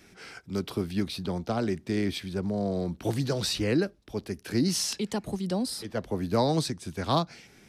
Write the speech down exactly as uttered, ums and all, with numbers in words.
Notre vie occidentale était suffisamment providentielle, protectrice. État-providence. État-providence, et cetera.